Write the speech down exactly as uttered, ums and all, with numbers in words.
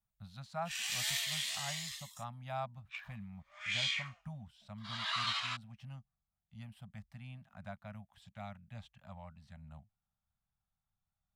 زٕ ساس ٲٹھَس منٛز آیہِ سۄ کامیاب فِلم ویلکم ٹو سمجھن پوٗرَس منٛز وٕچھنہٕ ییٚمۍ سۄ بہتریٖن اداکارُک سٹار ڈسٹ ایوارڈ زیننٲو۔